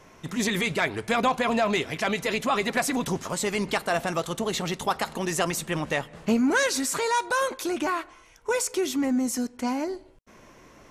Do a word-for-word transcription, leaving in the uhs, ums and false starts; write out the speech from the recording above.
Le plus élevé gagne. Le perdant perd une armée. Réclamez le territoire et déplacez vos troupes. Recevez une carte à la fin de votre tour et changez trois cartes contre des armées supplémentaires. Et moi, je serai la banque, les gars. Où est-ce que je mets mes hôtels?